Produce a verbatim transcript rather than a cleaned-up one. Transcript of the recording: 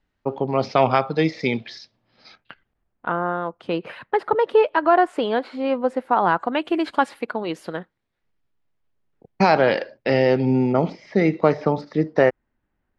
Locomoção rápida e simples. Ah, ok. Mas como é que, agora sim, antes de você falar, como é que eles classificam isso, né? Cara, é, não sei quais são os critérios.